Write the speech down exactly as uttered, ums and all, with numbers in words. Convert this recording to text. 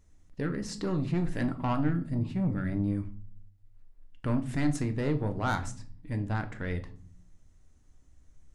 There is still youth and honor and humor in you. Don't fancy they will last in that trade.